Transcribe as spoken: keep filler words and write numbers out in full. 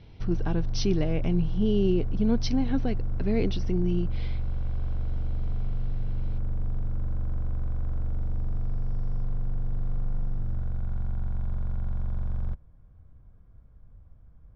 who's out of Chile, and he, you know, Chile has like very interestingly